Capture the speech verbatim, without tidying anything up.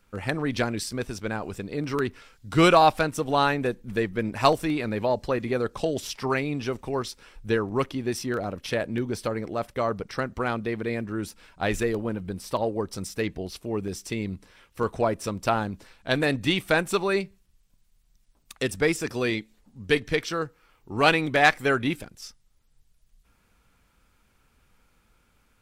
Henry. Jonnu Smith has been out with an injury. Good offensive line that they've been healthy and they've all played together. Cole Strange, of course, their rookie this year out of Chattanooga, starting at left guard. But Trent Brown, David Andrews, Isaiah Wynn have been stalwarts and staples for this team for quite some time. And then defensively, it's basically big picture, running back their defense.